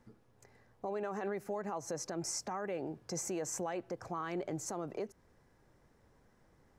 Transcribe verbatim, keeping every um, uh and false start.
Well, we know Henry Ford Health System starting to see a slight decline in some of its